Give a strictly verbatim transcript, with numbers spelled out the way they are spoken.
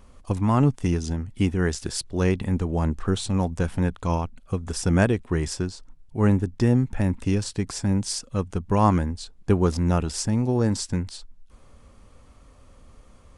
of monotheism either is displayed in the one personal definite God of the Semitic races or in the dim pantheistic sense of the Brahmins, there was not a single instance